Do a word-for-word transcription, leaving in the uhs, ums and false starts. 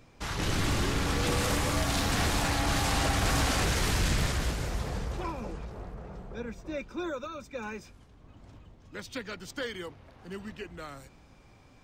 Whoa! Better stay clear of those guys. Let's check out the stadium, and then we get nine.